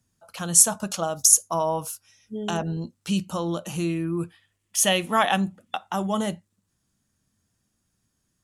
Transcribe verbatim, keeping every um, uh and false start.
kind of supper clubs of mm. um, people who say, right, I'm, I want to